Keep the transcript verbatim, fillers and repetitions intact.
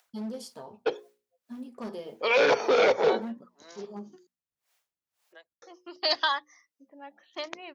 変でした？何かで、なんか、これが、なんとなくね、